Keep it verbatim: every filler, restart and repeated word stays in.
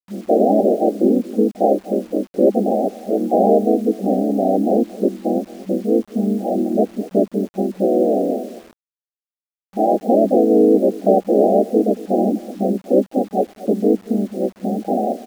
The latter of these two places was driven off when Bolivar became our most advanced position on the Mississippi Central Railroad. Our cavalry was separated at France when frequent expeditions were sent out